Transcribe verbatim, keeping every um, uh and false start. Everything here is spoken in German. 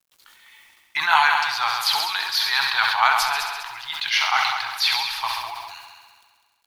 Innerhalb dieser Zone ist während der Wahlzeit politische Agitation verboten.